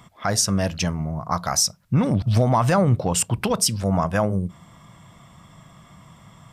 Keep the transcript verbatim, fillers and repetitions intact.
hai să mergem acasă. Nu, vom avea un cost, cu toții vom avea un